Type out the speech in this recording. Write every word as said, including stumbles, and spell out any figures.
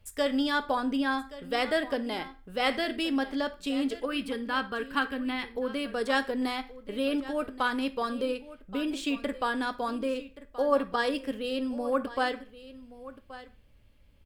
करनियां पौंदियां वैदर कन्नै वैदर बी मतलब चेंज होई जंदा बरखा कन्नै ओह्दे बजह कन्नै रेनकोट पाने पौंदे विंड शीटर पाना पौंदे होर बाइक रेन मोड पर